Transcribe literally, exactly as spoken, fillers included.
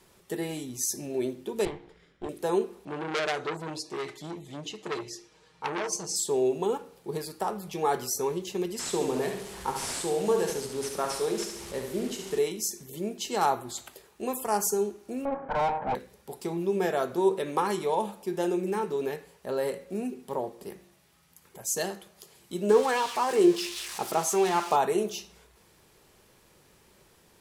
três. Muito bem. Então, no numerador vamos ter aqui vinte e três. A nossa soma, o resultado de uma adição a gente chama de soma, né? A soma dessas duas frações é vinte e três vinte-avos. Uma fração imprópria, porque o numerador é maior que o denominador, né? Ela é imprópria, tá certo? E não é aparente. A fração é aparente